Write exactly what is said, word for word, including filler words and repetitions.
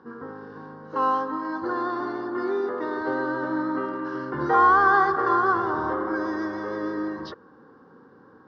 I will lay me down like a bridge.